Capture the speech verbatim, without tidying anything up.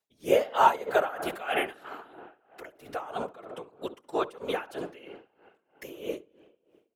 ये आयकराधिकारिणः प्रतिदानं कर्तुम् उत्कोचं याचन्ते ते